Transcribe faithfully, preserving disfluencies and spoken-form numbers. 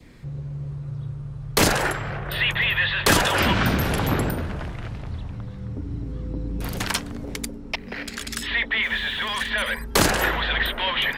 C P, this is Delta one. C P, this is Zulu seven. There was an explosion.